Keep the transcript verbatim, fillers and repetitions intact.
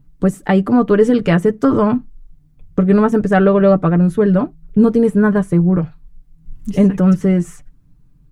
pues ahí como tú eres el que hace todo, porque no vas a empezar luego, luego a pagar un sueldo, no tienes nada seguro. Exacto. Entonces,